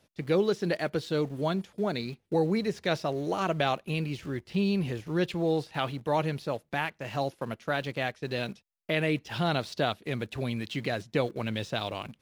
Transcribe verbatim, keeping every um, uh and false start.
to go listen to episode one twenty, where we discuss a lot about Andy's routine, his rituals, how he brought himself back to health from a tragic accident, and a ton of stuff in between that you guys don't want to miss out on.